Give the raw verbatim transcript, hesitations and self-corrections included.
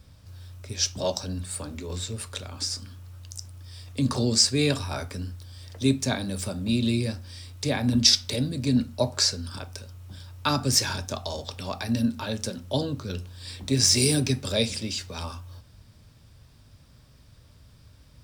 Gesprochen von Josef Clausen. In Groß-Wehrhagen lebte eine Familie, die einen stämmigen Ochsen hatte. Aber sie hatte auch noch einen alten Onkel, der sehr gebrechlich war